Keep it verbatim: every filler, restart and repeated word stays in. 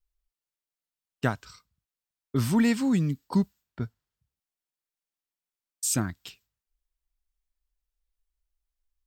quatre. Voulez-vous une coupe? cinq.